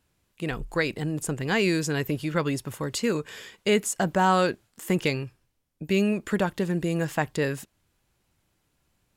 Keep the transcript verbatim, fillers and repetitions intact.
you know, great. And it's something I use, and I think you probably used before too. It's about thinking, being productive and being effective.